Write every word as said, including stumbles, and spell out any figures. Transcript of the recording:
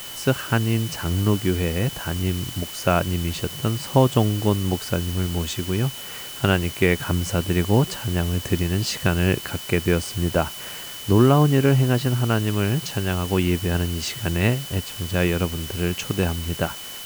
스 한인 장로교회 담임 목사님이셨던 서종곤 목사님을 모시고요. 하나님께 감사드리고 찬양을 드리는 시간을 갖게 되었습니다. 놀라운 일을 행하신 하나님을 찬양하고 예배하는 이 시간에 애청자 여러분들을 초대합니다.